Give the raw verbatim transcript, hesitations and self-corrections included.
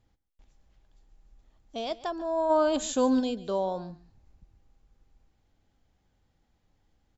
это мой шумный дом